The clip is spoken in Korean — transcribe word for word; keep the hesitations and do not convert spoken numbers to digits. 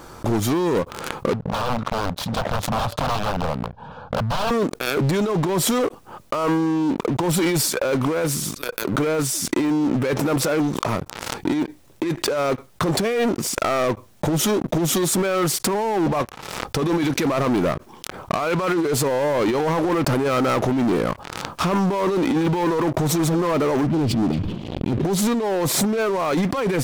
고수, 나는 그 진짜 고수를 하스토라고 하는 줄 알았네. But, do you know 고수? Um, 고수 is uh, grass, grass in Vietnam style. Uh, it it uh, contains uh, 고수, 고수 smell strong. 막 더듬이 이렇게 말합니다. 알바를 위해서 영어 학원을 다녀야 하나 고민이에요. 한 번은 일본어로 고수를 설명하다가 울뻔했습니다. 고수노 스멜와 이빠이 데스.